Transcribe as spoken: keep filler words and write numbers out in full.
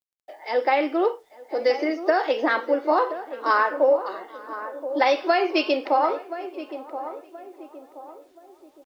alkyl group. So this is the example for R O R. Likewise, we can form